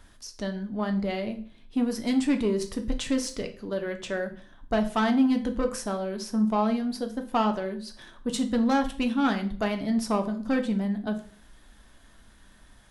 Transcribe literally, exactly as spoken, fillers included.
One day, he was introduced to patristic literature by finding at the booksellers some volumes of the Fathers which had been left behind by an insolvent clergyman of